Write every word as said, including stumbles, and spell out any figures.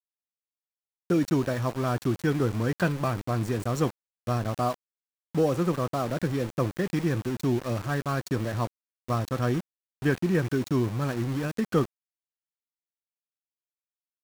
Tự chủ đại học là chủ trương đổi mới căn bản toàn diện giáo dục và đào tạo. Bộ Giáo dục Đào tạo đã thực hiện tổng kết thí điểm tự chủ ở hai mươi ba trường đại học và cho thấy việc thí điểm tự chủ mang lại ý nghĩa tích cực